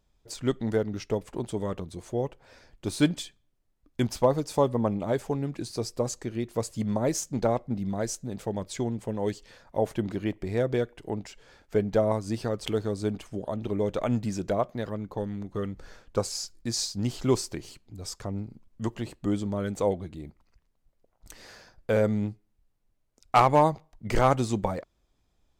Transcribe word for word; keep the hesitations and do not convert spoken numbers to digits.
Lücken werden gestopft und so weiter und so fort. Das sind im Zweifelsfall, wenn man ein iPhone nimmt, ist das das Gerät, was die meisten Daten, die meisten Informationen von euch auf dem Gerät beherbergt. Und wenn da Sicherheitslöcher sind, wo andere Leute an diese Daten herankommen können, das ist nicht lustig. Das kann wirklich böse mal ins Auge gehen. Ähm, aber gerade so bei